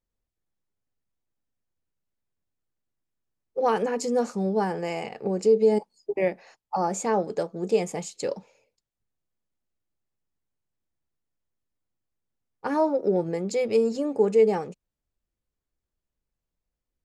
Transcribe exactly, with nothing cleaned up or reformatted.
哇，那真的很晚嘞，我这边是呃下午的五点三十九。啊，我们这边英国这两天